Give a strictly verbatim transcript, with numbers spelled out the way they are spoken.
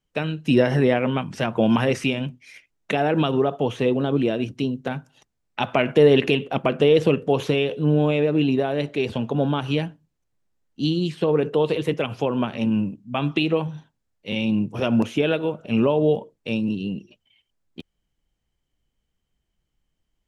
cantidades de armas, o sea, como más de cien. Cada armadura posee una habilidad distinta. Aparte del que, aparte de eso, él posee nueve habilidades que son como magia. Y sobre todo, él se transforma en vampiro, en, o sea, murciélago, en lobo, en